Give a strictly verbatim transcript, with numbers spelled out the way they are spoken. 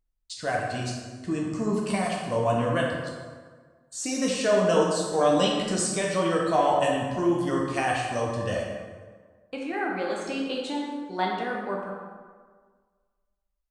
Strategies to improve cash flow on your rentals. See the show notes for a link to schedule your call and improve your cash flow today. If you're a real estate agent, lender, or